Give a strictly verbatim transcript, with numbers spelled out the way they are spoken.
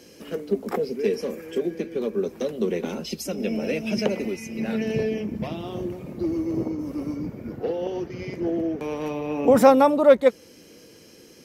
한 토크 콘서트에서 조국 대표가 불렀던 노래가 십삼 년 만에 화제가 되고 있습니다. 울산 남구를